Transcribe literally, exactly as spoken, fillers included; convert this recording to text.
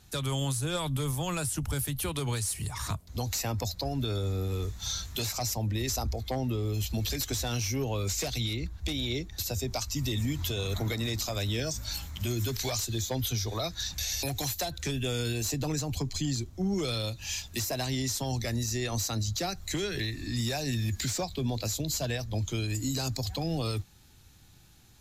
de onze heures devant la sous-préfecture de Bressuire. Donc c'est important de, de se rassembler, c'est important de se montrer parce que c'est un jour férié, payé. Ça fait partie des luttes qu'ont gagné les travailleurs de, de pouvoir se défendre ce jour-là. On constate que de, c'est dans les entreprises où euh, les salariés sont organisés en syndicat qu'il y a les plus fortes augmentations de salaire. Donc euh, il est important euh,